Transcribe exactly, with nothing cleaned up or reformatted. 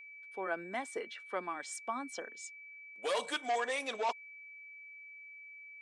for a message from our sponsors. Well, good morning and welcome.